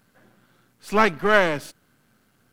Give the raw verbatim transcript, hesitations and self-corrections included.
It's like grass.